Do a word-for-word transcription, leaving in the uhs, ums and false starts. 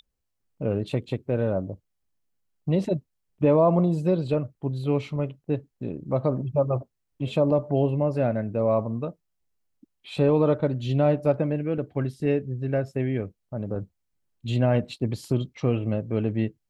Öyle çekecekler herhalde. Neyse, devamını izleriz canım. Bu dizi hoşuma gitti. Ee, bakalım inşallah inşallah bozmaz yani hani devamında. Şey olarak hani cinayet zaten beni böyle polisiye diziler seviyor. Hani ben cinayet işte bir sır çözme böyle bir